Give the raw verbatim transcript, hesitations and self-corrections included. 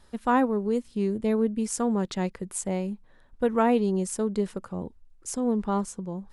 If I were with you, there would be so much I could say, but writing is so difficult, so impossible.